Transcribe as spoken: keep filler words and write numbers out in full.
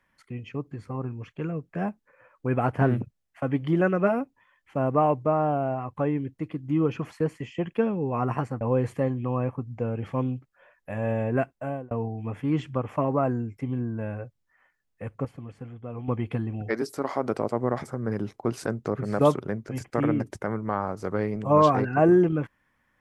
سكرين شوت، يصور المشكله وبتاع ويبعتها لنا. مم. فبتجي لي انا بقى، فبقعد بقى اقيم التيكت دي واشوف سياسه الشركه، وعلى حسب هو يستاهل ان هو ياخد ريفند آه لا. لو مفيش برفعه بقى للتيم الكاستمر سيرفيس بقى اللي هم بيكلموه. هي دي الصراحة ده تعتبر أحسن من الكول سنتر نفسه، بالظبط اللي أنت تضطر إنك بكتير. تتعامل مع زباين اه على ومشاكل. الاقل